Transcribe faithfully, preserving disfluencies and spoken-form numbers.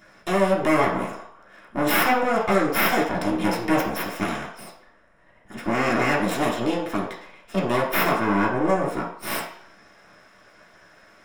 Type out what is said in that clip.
Air Barnwell was somewhat unsettled in his business affairs, and while I was yet an infant, he made several movements.